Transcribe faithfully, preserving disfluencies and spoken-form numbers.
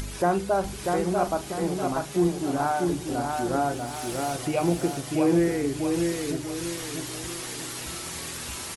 Cantas, cantas una parte, una más cultural, cultural, digamos que se puede, puede, puede